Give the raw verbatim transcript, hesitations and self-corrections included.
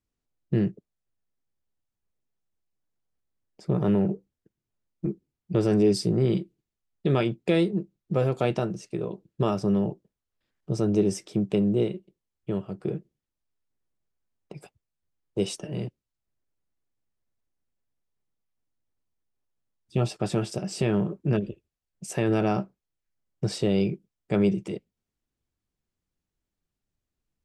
うん。そう、あの、ロサンゼルスに、で、まあ一回場所変えたんですけど、まあその、ロサンゼルス近辺でよんはくって感じでしたね。しましたか、しました。試合を、なんか、さよならの試合が見れて、